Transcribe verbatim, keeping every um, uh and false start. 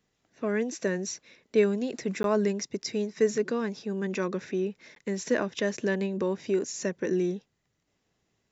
For instance they will need to draw links between physical and human geography instead of just learning both fields separately